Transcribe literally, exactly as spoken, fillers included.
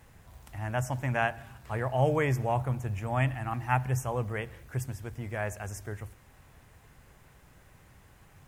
And that's something that uh, you're always welcome to join, and I'm happy to celebrate Christmas with you guys as a spiritual family.